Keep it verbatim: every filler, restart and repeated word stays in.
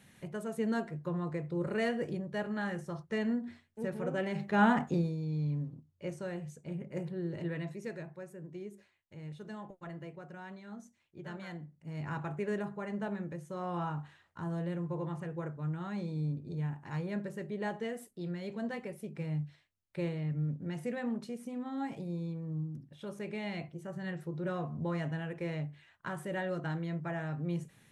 estás haciendo que como que tu red interna de sostén se Ujú. fortalezca y eso es, es- es el, el beneficio que después sentís. Eh, yo tengo cuarenta y cuatro años y Ajá. también eh, a partir de los cuarenta me empezó a, a doler un poco más el cuerpo, ¿no? Y, y a- ahí empecé Pilates y me di cuenta que sí, que, que me sirve muchísimo y mm, yo sé que quizás en el futuro voy a tener que hacer algo también para mis